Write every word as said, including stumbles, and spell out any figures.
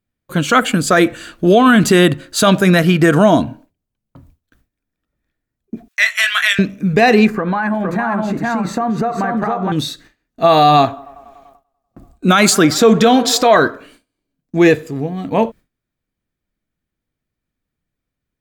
construction site warranted something that he did wrong. And, and, and Betty from my hometown, from my hometown she, she sums up she my sums problems uh, nicely. So don't start with, well,